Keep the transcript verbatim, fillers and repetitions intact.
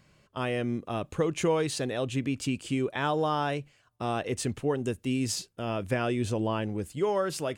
I am uh, pro-choice and L G B T Q ally. Uh, it's important that these uh, values align with yours. Like,